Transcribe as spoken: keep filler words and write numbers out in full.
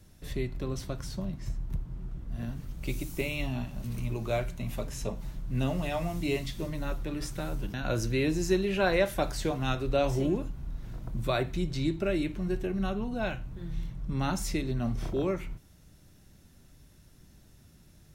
feito pelas facções. Né? O que, que tem a, em lugar que tem facção? Não é um ambiente dominado pelo Estado. Né? Às vezes ele já é faccionado da rua, sim, vai pedir para ir para um determinado lugar. Uhum. Mas se ele não for,